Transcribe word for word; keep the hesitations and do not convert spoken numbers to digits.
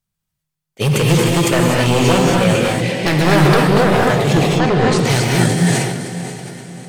Det är inte riktigt vem man är egentligen, men du har ändå några att hitta det hos henne.